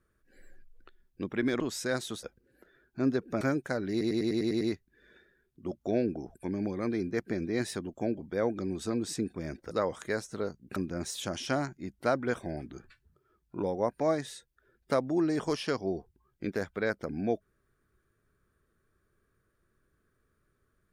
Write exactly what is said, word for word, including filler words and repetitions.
No primeiro sucesso, Independence do Congo, comemorando a independência do Congo belga nos anos cinquenta, da orquestra Danse Chacha e Table Ronde. Logo após, Tabu Ley Rochereau interpreta Mo